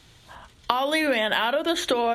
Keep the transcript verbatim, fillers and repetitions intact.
Ollie ran out of the store